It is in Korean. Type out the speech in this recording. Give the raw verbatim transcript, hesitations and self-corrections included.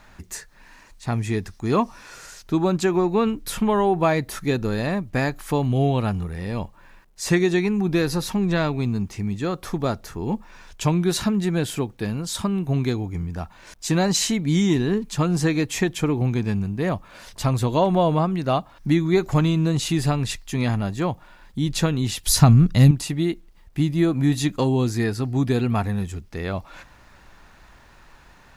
잠시 후에 듣고요. 두 번째 곡은 Tomorrow by Together의 Back for More란 노래예요. 세계적인 무대에서 성장하고 있는 팀이죠. 투바투. 정규 삼 집에 수록된 선공개곡입니다. 지난 십이 일 전 세계 최초로 공개됐는데요. 장소가 어마어마합니다. 미국의 권위 있는 시상식 중에 하나죠. 이천이십삼 엠티비 비디오 뮤직 어워즈에서 무대를 마련해 줬대요.